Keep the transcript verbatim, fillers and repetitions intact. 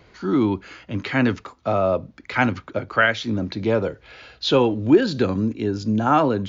true and kind of uh, kind of uh, crashing them together. So wisdom is knowledge